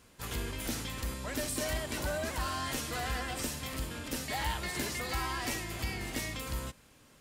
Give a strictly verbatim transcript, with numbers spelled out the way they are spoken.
When they said you were high class, that was just a lie.